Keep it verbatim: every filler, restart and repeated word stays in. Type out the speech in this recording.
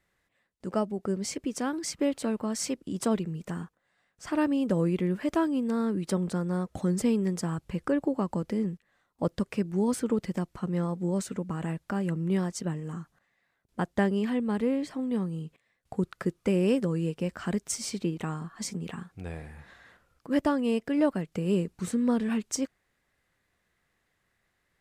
누가복음 십이 장 십일 절과 십이 절입니다. 사람이 너희를 회당이나 위정자나 권세 있는 자 앞에 끌고 가거든 어떻게 무엇으로 대답하며 무엇으로 말할까 염려하지 말라. 마땅히 할 말을 성령이 곧 그때에 너희에게 가르치시리라 하시니라. 네. 회당에 끌려갈 때에 무슨 말을 할지